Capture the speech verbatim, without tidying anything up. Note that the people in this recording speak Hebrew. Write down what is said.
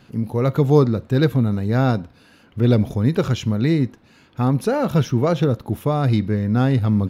עם כל הכבוד לטלפון הנייד ולמכונית החשמלית, ההמצאה החשובה של התקופה היא בעיניי המגנומטר.